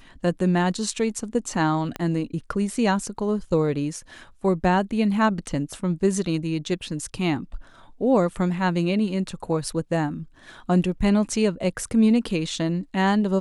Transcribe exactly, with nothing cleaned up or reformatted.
that the magistrates of the town and the ecclesiastical authorities forbade the inhabitants from visiting the Egyptians' camp, or from having any intercourse with them, under penalty of excommunication and of a